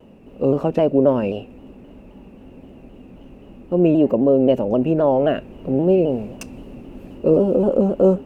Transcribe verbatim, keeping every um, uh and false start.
เออเข้าใจกูหน่อยก็มีอยู่กับมึงเนี่ยสองคนพี่น้องอ่ะไม่เออเออเออเออ